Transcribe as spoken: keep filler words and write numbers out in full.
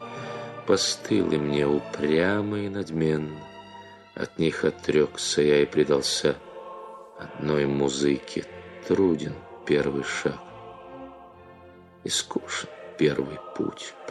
Постылы мне упрямо и надменно, от них отрекся я и предался одной музыке. Труден первый шаг и скучен первый путь.